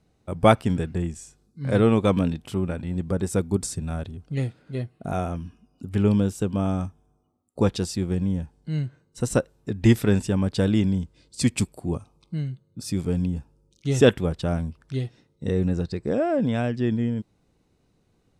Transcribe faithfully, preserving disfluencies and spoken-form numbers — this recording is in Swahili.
uh, back in the days. Mm. I don't know kama ni true na nini, but it's a good scenario. Yeah, yeah. Um, vile umesema kuacha souvenir. Mm. Sasa difference ya machali ni si uchukua mm. souvenir. Yeah. Si atuachangi. Yeah. Yeah, unaweza take eh ni aje nini.